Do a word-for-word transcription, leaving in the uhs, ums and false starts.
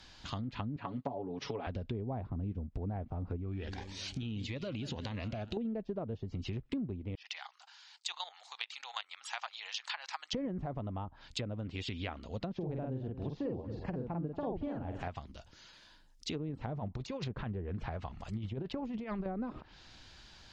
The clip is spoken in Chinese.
常常常暴露出来的对外行的一种不耐烦和优越感。你觉得理所当然大家都应该知道的事情，其实并不一定是这样的。就跟我们会被听众问你们采访艺人是看着他们真人采访的吗，这样的问题是一样的。我当时回答的是不是，我们是看着他们的照片来采访的。这个东西采访不就是看着人采访吗？你觉得就是这样的呀？那